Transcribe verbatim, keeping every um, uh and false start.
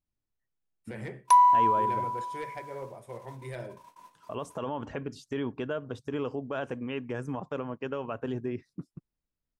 مم. فاهم؟ ايوه ايوه لما فاهم. بشتري حاجه ببقى فرحان بيها قوي. خلاص طالما بتحب تشتري وكده، بشتري لاخوك بقى تجميعة جهاز محترمه كده وابعت لي هديه.